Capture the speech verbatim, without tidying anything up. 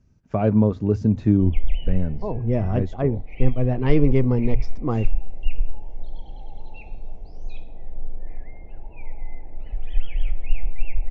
five most listened to bands. Oh yeah, I, I stand by that, and I even gave my next my.